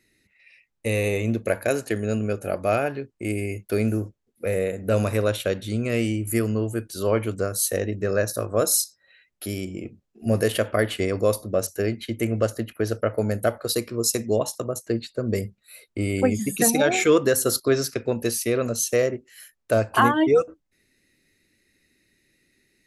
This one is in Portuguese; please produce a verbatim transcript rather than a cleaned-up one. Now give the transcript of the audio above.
É, indo para casa, terminando meu trabalho e tô indo é, dar uma relaxadinha e ver o novo episódio da série The Last of Us, que, modéstia à parte, eu gosto bastante e tenho bastante coisa para comentar, porque eu sei que você gosta bastante também. E o que Pois que você é. achou dessas coisas que aconteceram na série? Tá que nem Ai, eu?